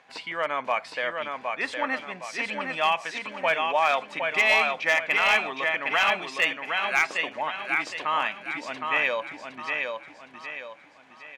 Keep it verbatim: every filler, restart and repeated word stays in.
Here on Unbox Therapy. This one has been sitting in the office for quite a while. Today, Jack and I were looking around. We say, that's the one. It is time to unveil, to unveil, to unveil.